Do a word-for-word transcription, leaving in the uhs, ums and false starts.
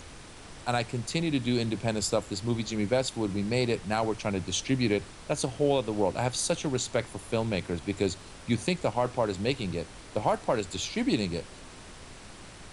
and I continue to do independent stuff. This movie, Jimmy Vesperwood, we made it. Now we're trying to distribute it. That's a whole other world. I have such a respect for filmmakers because you think the hard part is making it. The hard part is distributing it.